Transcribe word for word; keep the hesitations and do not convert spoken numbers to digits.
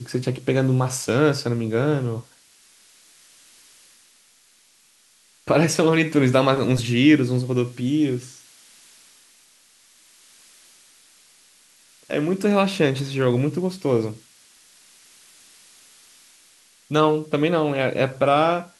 Que você tinha que ir pegando maçã, se eu não me engano. Parece o Looney Tunes, dá uma- uns giros, uns rodopios. É muito relaxante esse jogo, muito gostoso. Não, também não. É, é pra.